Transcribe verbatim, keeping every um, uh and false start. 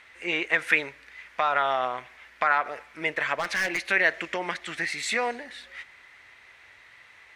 Y, en fin, para, para mientras avanzas en la historia, tú tomas tus decisiones.